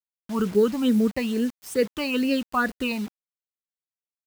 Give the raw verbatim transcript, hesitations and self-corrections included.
ஒரு கோதுமை மூட்டையில் செத்த எலியை பார்த்தேன்.